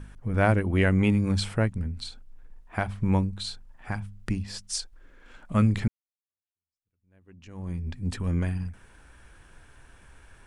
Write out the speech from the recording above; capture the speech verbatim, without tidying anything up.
Without it we are meaningless fragments, half monks, half beasts, unconnected, never joined into a man.